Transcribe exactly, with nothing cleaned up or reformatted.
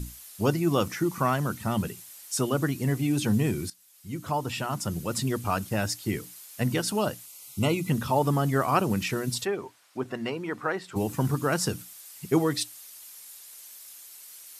Whether you love true crime or comedy, celebrity interviews or news, you call the shots on what's in your podcast queue. And guess what? Now you can call them on your auto insurance too with the Name Your Price tool from Progressive. It works